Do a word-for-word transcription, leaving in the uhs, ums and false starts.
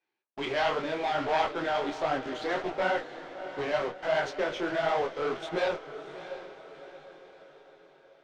We have an inline blocker now we signed through Sample Pack. We have a pass catcher now with Herb Smith.